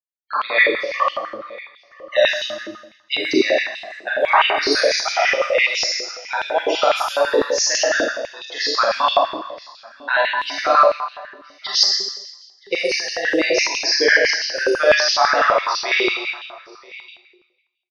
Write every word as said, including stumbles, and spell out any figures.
Yes, India, and why it was so special is I watched that film in the cinema with just my mum, and we felt just, it was an amazing experience. For the first time I was being